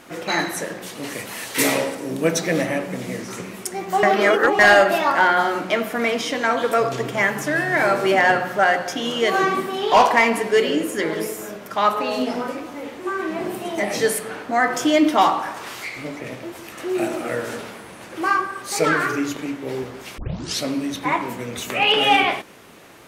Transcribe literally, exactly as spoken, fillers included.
Cancer. Okay. Now, what's going to happen here? We have um, information out about the cancer. Uh, we have uh, tea and all kinds of goodies. There's coffee. It's just more tea and talk. Okay. Uh, are some of these people, some of these people have been struck by